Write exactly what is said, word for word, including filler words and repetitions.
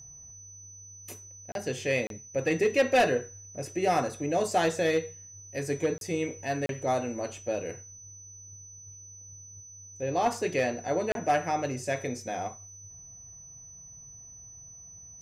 That's a shame. But they did get better. Let's be honest. We know Saisei is a good team, and they've gotten much better. They lost again. I wonder by how many seconds now.